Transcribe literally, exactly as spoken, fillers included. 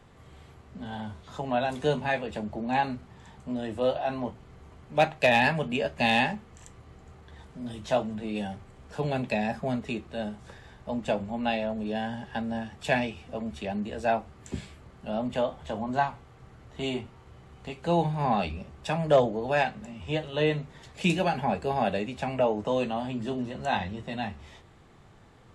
À, không nói là ăn cơm, hai vợ chồng cùng ăn. Người vợ ăn một bát cá, một đĩa cá. Người chồng thì không ăn cá, không ăn thịt. Ông chồng hôm nay ông ấy ăn chay, ông chỉ ăn đĩa rau. Rồi ông chợ chồng ăn rau. Thì cái câu hỏi trong đầu của các bạn hiện lên, khi các bạn hỏi câu hỏi đấy thì trong đầu tôi nó hình dung diễn giải như thế này.